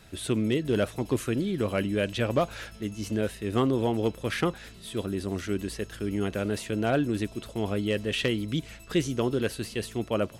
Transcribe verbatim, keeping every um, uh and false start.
Le sommet de la francophonie, il aura lieu à Djerba les dix-neuf et vingt novembre prochains. Sur les enjeux de cette réunion internationale, nous écouterons Rayed Chaibi, président de l'Association pour la